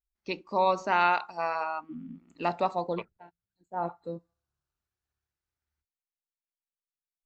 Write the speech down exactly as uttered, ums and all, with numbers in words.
che cosa ehm, la tua facoltà. Esatto.